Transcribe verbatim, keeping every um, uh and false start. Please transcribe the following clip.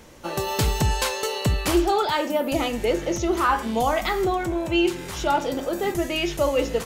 The whole idea behind this is to have more and more movies shot in Uttar Pradesh, for which the